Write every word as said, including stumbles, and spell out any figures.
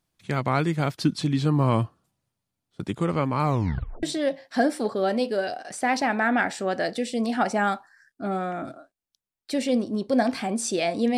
Jeg har bare aldrig haft tid til ligesom at så det kunne da være meget就是很符合那个 Sasha 妈妈说的，就是你好像嗯就是你你不能谈钱，因为